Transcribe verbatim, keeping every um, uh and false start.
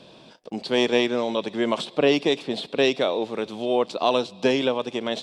Om twee redenen, omdat ik weer mag spreken. Ik vind spreken over het woord, alles delen wat ik in mijn